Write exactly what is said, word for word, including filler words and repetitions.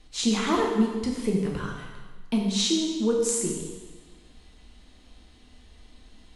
She had a week to think about it, and she would see.